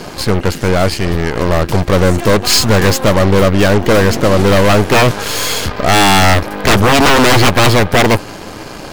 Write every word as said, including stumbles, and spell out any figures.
sí, en castellà, si la comprarem tots, d'aquesta bandera bianca, d'aquesta bandera blanca, eh, que avui no és a pas al port de